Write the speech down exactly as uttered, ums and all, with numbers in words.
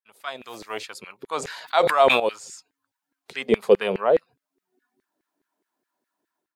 find those ratios, man. Because Abraham was pleading for them, right?